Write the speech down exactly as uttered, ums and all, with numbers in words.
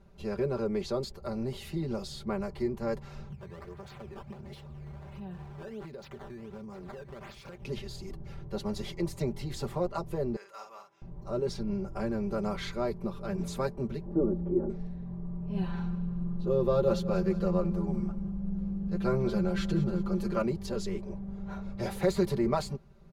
Ich erinnere mich sonst an nicht viel aus meiner Kindheit, aber sowas verliert man nicht. Ja. Wenn Sie das Gefühl, wenn man etwas Schreckliches sieht, dass man sich instinktiv sofort abwendet, aber alles in einem danach schreit, noch einen zweiten Blick zu riskieren. Ja. So war das bei Victor Von Doom. Der Klang seiner Stimme konnte Granit zersägen. Er fesselte die Massen